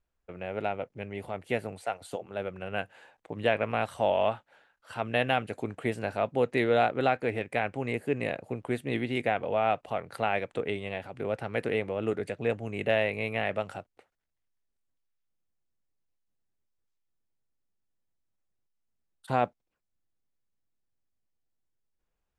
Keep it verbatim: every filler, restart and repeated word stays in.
แบบนั้นเวลาแบบมันมีความเครียดสงสั่งสมอะไรแบบนั้นน่ะผมอยากจะมาขอคำแนะนำจากคุณคริสนะครับปกติเวลาเวลาเกิดเหตุการณ์พวกนี้ขึ้นเนี่ยคุณคริสมีวิธีการแบบว่าผ่อนคลายกับตัวเองยังไงครับหรือว่าทำให้ตัวเองแบบว่าหลุดออกจากเรื่องพวกนี้ได้ง่ายๆบ้างครับครับ